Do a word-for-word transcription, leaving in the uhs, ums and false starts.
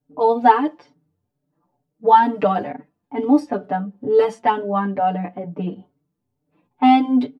All that, one dollar, and most of them less than one dollar a day. And